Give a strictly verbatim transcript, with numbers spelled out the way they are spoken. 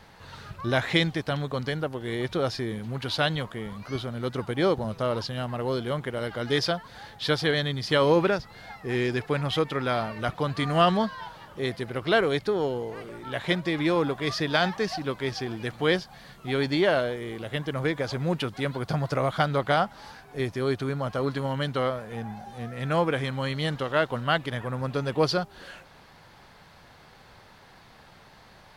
La gente está muy contenta porque esto de hace muchos años, que incluso en el otro periodo, cuando estaba la señora Margot de León, que era la alcaldesa, ya se habían iniciado obras, eh, después nosotros la, las continuamos, este, pero claro, esto la gente vio lo que es el antes y lo que es el después, y hoy día eh, la gente nos ve que hace mucho tiempo que estamos trabajando acá. Este, hoy estuvimos hasta el último momento en, en, en obras y en movimiento acá, con máquinas, con un montón de cosas.